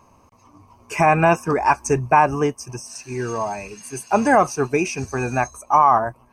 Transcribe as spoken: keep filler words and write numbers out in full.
Kenneth reacted badly to the steroids, is under observation for the next hour.